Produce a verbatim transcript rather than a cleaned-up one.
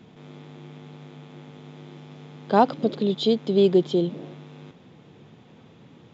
как подключить двигатель